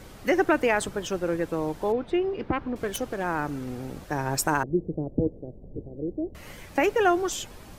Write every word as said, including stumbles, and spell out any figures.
Δεν θα πλατιάσω περισσότερο για το coaching, υπάρχουν περισσότερα τα, στα αντίστοιχα podcast που θα βρείτε. Θα ήθελα όμως